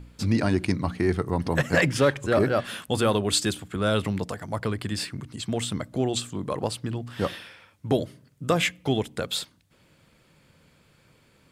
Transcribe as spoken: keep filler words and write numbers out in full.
niet aan je kind mag geven, want dan... Ja. Exact, okay. ja, ja. Want ja, dat wordt steeds populairder, omdat dat gemakkelijker is. Je moet niet smorsen met korrels, vloeibaar wasmiddel. Ja. Bon, Dash Color Tabs.